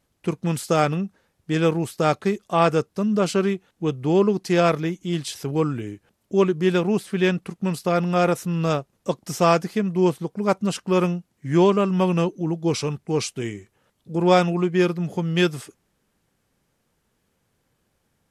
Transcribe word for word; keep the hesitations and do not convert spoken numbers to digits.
Türkmenistanyň Belarusdaky adatdan daşary we dolugy tiýarly ilçisi boldy. Ol Belarus bilen Türkmenistanyň arasynda ykdysady hem dostlukly gatnaşyklaryň ýol almagyna uly goşan goşdy. Gurban Ulyberdi Muhammedow